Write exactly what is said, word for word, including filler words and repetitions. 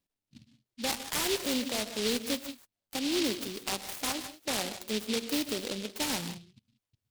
The unincorporated community of South Fork is located in the town.